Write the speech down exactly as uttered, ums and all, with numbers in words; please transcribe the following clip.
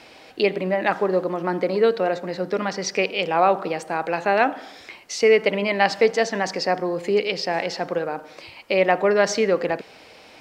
Y el primer acuerdo que hemos mantenido, todas las comunidades autónomas, es que el A B A U, que ya está aplazada, se determinen las fechas en las que se va a producir esa, esa prueba. El acuerdo ha sido que la